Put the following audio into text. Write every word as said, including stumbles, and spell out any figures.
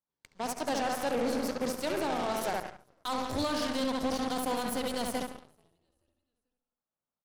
Басқа да жарыстар өзімізді көрсетеміз аман қалса. Ал қола жүлдені қоржынға салған Сабина Сәр